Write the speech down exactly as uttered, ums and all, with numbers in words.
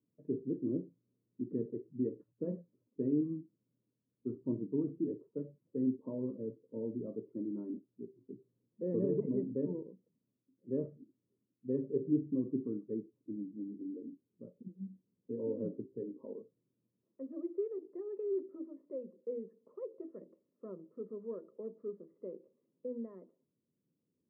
active witness, you get the exact same responsibility, exact same power as all the other twenty-nine witnesses. There are so no witness no, pools. There's, there's at least no different rates in, in, in them. Right? Mm-hmm. They all have the same power. And so we see that delegated proof of stake is quite different from proof of work or proof of stake in that